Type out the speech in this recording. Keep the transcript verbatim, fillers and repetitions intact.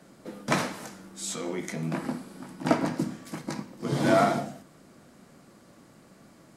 So we can, with that,